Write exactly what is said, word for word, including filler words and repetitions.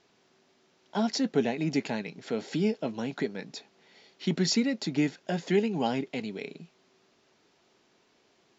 After politely declining for fear of my equipment, he proceeded to give a thrilling ride anyway.